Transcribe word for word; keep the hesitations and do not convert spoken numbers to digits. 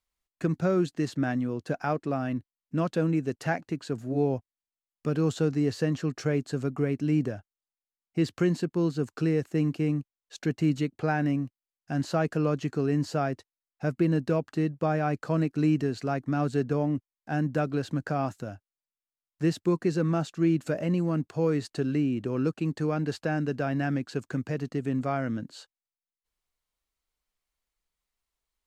composed this manual to outline not only the tactics of war, but also the essential traits of a great leader. His principles of clear thinking, strategic planning, and psychological insight have been adopted by iconic leaders like Mao Zedong and Douglas MacArthur. This book is a must-read for anyone poised to lead or looking to understand the dynamics of competitive environments.